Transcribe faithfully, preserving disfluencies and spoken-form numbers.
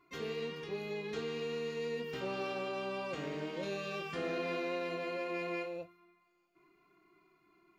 It will live forever.